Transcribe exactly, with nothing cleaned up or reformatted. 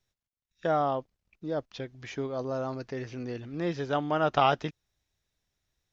Ya yapacak bir şey yok. Allah rahmet eylesin diyelim. Neyse sen bana tatil